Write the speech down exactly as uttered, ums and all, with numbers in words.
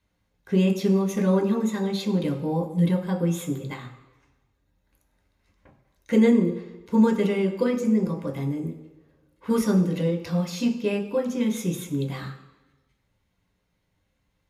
그의 증오스러운 형상을 심으려고 노력하고 있습니다. 그는 부모들을 꼴짓는 것보다는 후손들을 더 쉽게 꼴지을 수 있습니다.